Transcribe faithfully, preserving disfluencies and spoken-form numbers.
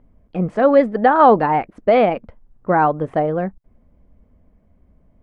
"And so is the dog, I expect," growled the sailor.